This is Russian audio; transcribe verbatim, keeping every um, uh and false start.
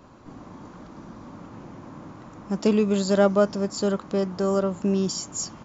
а ты любишь зарабатывать сорок пять долларов в месяц